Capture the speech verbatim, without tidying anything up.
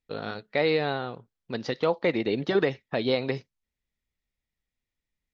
Ờ, cái ờ, mình sẽ chốt cái địa điểm trước đi, thời gian đi.